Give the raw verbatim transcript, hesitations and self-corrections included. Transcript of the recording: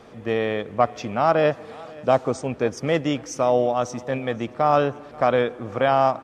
de vaccinare, dacă sunteți medic sau asistent medical care vrea